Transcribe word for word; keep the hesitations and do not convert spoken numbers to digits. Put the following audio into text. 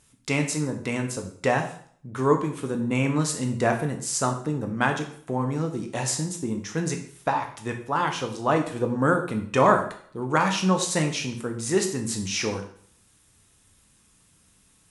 Dancing the dance of death, groping for the nameless, indefinite something, the magic formula, the essence, the intrinsic fact, the flash of light through the murk and dark, the rational sanction for existence, in short.